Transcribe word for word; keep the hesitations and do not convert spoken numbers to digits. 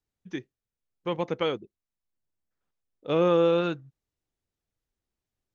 Été. Peu importe la période. Euh,